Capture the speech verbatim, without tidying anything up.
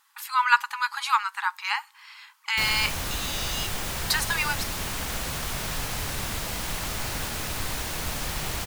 trafiłam lata temu, jak chodziłam na terapię i często miałem